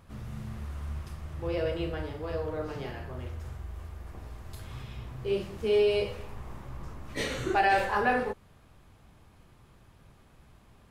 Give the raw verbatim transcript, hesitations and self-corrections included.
Voy a venir mañana, voy a volver mañana con esto. Este, para hablar un poco